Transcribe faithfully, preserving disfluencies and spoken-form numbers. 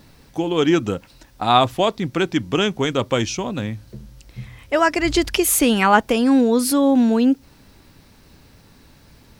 colorida. A foto em preto e branco ainda apaixona, hein? Eu acredito que sim, ela tem um uso muito